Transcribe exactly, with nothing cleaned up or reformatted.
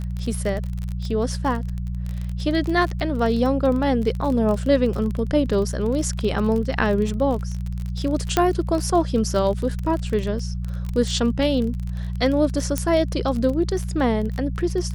he said. He was fat. He did not envy younger men the honor of living on potatoes and whiskey among the Irish bogs. He would try to console himself with partridges, with champagne, and with the society of the wittiest men and prettiest